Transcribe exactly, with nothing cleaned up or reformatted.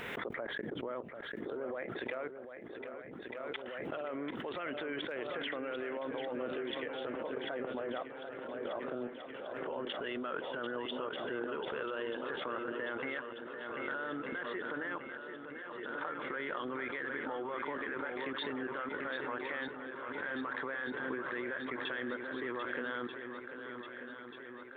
for plastic as well. Plastic. So they're waiting to go. They're waiting to go. Waiting to go. Um, what I was going to do is say a test run earlier on, but what I'm going to do is get some tape made up, made up and put onto the motor terminal so I can do a little bit of a test run down here. Um, that's it for now. Hopefully I'm going to be getting a bit more work. I'll get the vacuum cylinder done today if I can, and muck around with the vacuum chamber, see if I can um,